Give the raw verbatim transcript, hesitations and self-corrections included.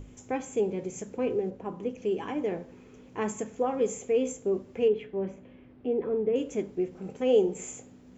expressing their disappointment publicly either, as the florist's Facebook page was inundated with complaints.